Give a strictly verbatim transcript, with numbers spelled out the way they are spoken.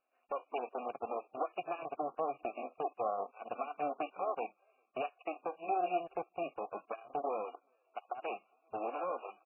Oke, benar-benar. What imaginable voices in football, and the man who will be recording the actions of millions of people around the world. And that is the winner of it.